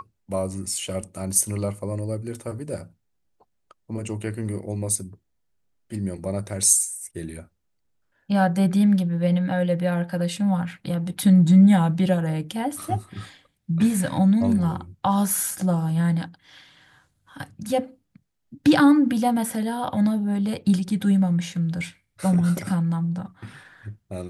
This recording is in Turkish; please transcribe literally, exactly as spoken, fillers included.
Bazı şart hani sınırlar falan olabilir tabii de. Ama çok yakın gö- olması bilmiyorum bana ters geliyor. Ya dediğim gibi benim öyle bir arkadaşım var. Ya bütün dünya bir araya gelse biz onunla Anladım. asla yani ya bir an bile mesela ona böyle ilgi duymamışımdır romantik anlamda.